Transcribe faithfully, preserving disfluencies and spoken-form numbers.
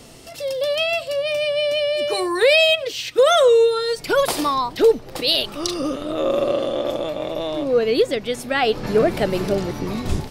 Please. Green shoes. Too small. Too big. Ooh, these are just right. You're coming home with me.